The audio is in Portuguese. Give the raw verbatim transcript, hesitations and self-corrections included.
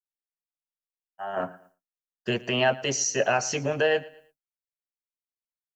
Ah, porque tem a terceira, a segunda é